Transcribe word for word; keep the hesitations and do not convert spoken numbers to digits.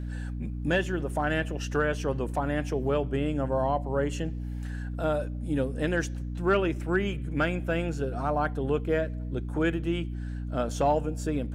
measure the financial stress or the financial well-being of our operation. Uh, you know, and there's really three main things that I like to look at: liquidity, uh, solvency, and